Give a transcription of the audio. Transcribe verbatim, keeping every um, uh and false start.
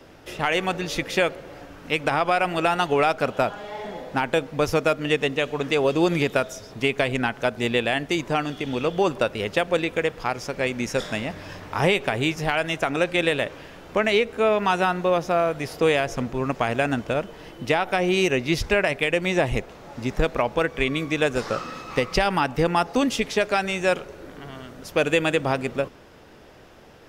शाळेमधील शिक्षक एक दहा बारा मुलांना गोळा करतात, नाटक बसवतात, म्हणजे त्यांच्याकडून ते वदवून घेतात जे काही नाटकात लिहिलेलं आहे आणि ते इथं आणून ती मुलं बोलतात. ह्याच्या पलीकडे फारसं काही दिसत नाही आहे. आहे काही शाळांनी चांगलं केलेलं आहे, पण एक माझा अनुभव असा दिसतो या संपूर्ण पाहिल्यानंतर, ज्या काही रजिस्टर्ड अकॅडमीज आहेत जिथं प्रॉपर ट्रेनिंग दिलं जातं त्याच्या माध्यमातून शिक्षकांनी जर स्पर्धेमध्ये भाग घेतला